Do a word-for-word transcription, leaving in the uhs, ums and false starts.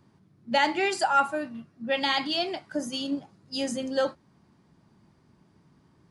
Vendors offer Grenadian cuisine using local